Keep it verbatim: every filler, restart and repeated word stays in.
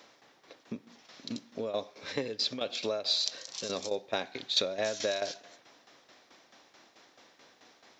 well, it's much less than a whole package. So I add that.